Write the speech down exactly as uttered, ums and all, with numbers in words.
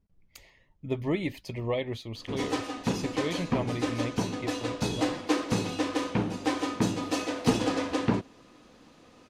The brief to the writers was clear: a situation comedy makes people laugh.